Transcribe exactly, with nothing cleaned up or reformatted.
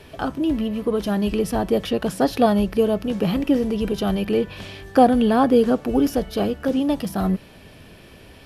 अपनी बीवी को बचाने के लिए, साथ ही अक्षय का सच लाने के लिए और अपनी बहन की ज़िंदगी बचाने के लिए करण ला देगा पूरी सच्चाई करीना के सामने।